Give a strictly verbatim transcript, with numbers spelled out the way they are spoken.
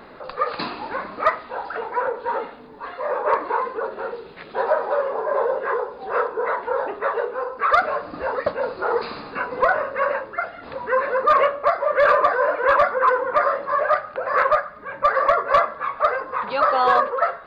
Joko.